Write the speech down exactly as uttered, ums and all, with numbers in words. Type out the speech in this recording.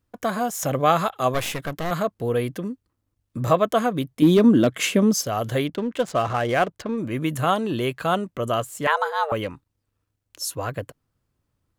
अतः सर्वाः आवश्यकताः पूरयितुं, भवतः वित्तीयं लक्ष्यं साधयितुं च साहाय्यार्थं विविधान् लेखान् प्रदास्यामः वयम्। स्वागतम्।